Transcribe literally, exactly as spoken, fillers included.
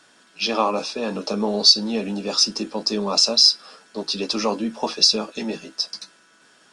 Gérard Lafay a notamment enseigné à l'université Panthéon-Assas, dont il est aujourd'hui professeur émérite.